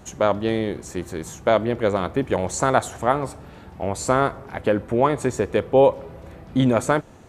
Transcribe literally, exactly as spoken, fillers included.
super bien, c'est, c'est super bien présenté, puis on sent la souffrance, on sent à quel point, tu sais, c'était pas innocent.